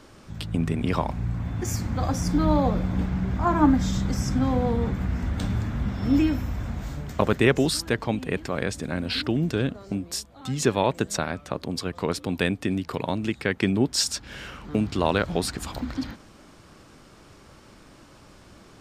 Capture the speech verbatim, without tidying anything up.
in den Iran. Aber der Bus, der kommt etwa erst in einer Stunde und diese Wartezeit hat unsere Korrespondentin Nicole Anliker genutzt und Lale ausgefragt.